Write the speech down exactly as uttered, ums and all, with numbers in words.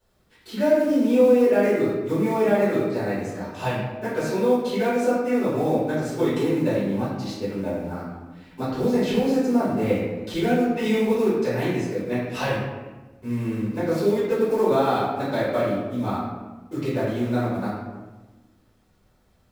気軽に見終えられる、読み終えられるじゃないですか。はい。なんかその気軽さっていうのも、なんかすごい現代にマッチしてるんだろうな。まあ当然小説なんで、気軽っていうことじゃないんですけどね。はい。うん、なんかそういったところが、なんかやっぱり今、受けた理由なのかな